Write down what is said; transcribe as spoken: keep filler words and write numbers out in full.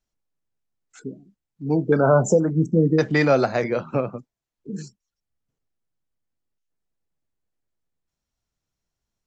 ممكن اسلك جسمي كده في ليله ولا حاجه.